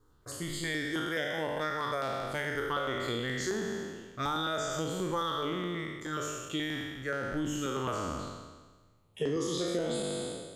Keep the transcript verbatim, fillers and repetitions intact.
στήσει δύο-τρία ακόμα πράγματα θα έχετε πάλι εξελίξει, αλλά σας ευχαριστούμε πάρα πολύ και για που ήσουν εδώ μαζί μας. Και εγώ σας ευχαριστώ.